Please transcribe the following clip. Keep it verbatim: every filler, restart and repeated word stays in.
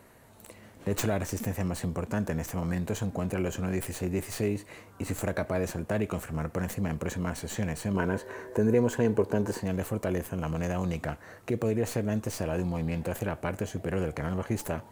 De hecho, la resistencia más importante en este momento se encuentra en los uno dieciséis dieciséis y si fuera capaz de saltar y confirmar por encima en próximas sesiones y semanas, tendríamos una importante señal de fortaleza en la moneda única, que podría ser la antesala de un movimiento hacia la parte superior del canal bajista